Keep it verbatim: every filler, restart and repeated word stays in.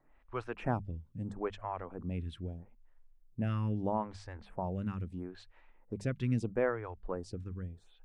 It was the chapel into which Otto had made his way, now long since fallen out of use, excepting as a burial place of the race.